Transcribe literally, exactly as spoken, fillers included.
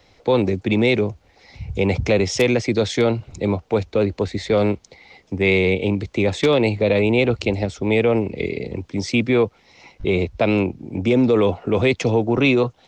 Responde primero en esclarecer la situación. Hemos puesto a disposición de investigaciones, carabineros, quienes asumieron, eh, en principio, eh, están viendo los, los hechos ocurridos